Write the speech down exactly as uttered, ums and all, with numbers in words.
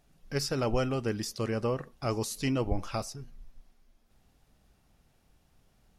Es el abuelo del historiador Agostino von Hassel.